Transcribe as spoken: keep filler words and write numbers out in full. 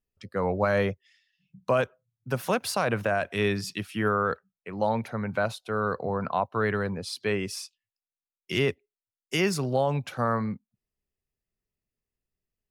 to go away. But the flip side of that is if you're a long-term investor or an operator in this space, it is long-term